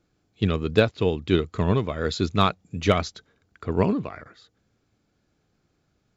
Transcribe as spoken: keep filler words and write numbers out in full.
you know, the death toll due to coronavirus is not just coronavirus.